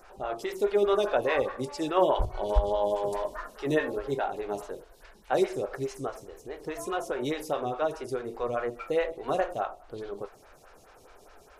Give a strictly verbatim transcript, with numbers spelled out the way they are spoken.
キリスト教の中でみっつの記念の日があります。第一はクリスマスですね。クリスマスはイエス様が地上に来られて生まれたということ。